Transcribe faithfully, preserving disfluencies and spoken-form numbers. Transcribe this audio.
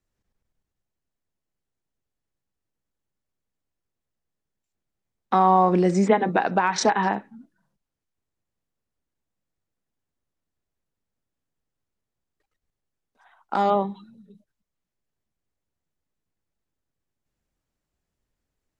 اه لذيذة، انا ب- بعشقها. اه